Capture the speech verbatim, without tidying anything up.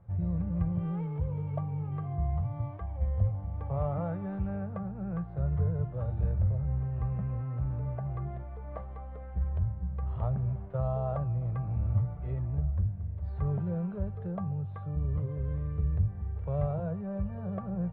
පායන සඳ බලපන් හන්තානින් එන සුළඟට මුසුයි පායන